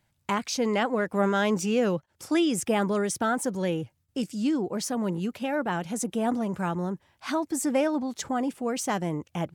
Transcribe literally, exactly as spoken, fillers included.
Action Network reminds you, please gamble responsibly. If you or someone you care about has a gambling problem, help is available twenty-four seven at